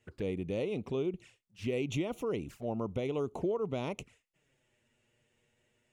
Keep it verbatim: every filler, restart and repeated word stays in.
Birthday today include Jay Jeffrey, former Baylor quarterback,